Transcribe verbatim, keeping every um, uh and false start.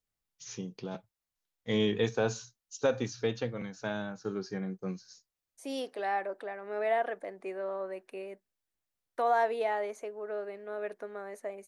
Sí, claro. Eh, ¿estás satisfecha con esa solución entonces? Sí, claro, claro, me hubiera arrepentido de que todavía de seguro de no haber tomado esa decisión.